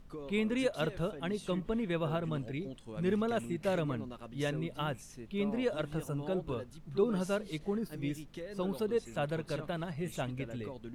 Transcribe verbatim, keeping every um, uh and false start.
केंद्रीय अर्थ आणि कंपनी व्यवहार मंत्री निर्मला सीतारमण यांनी आज केंद्रीय अर्थसंकल्प दोन हजार एकोणीस वीस संसदेत सादर करताना हे सांगितले.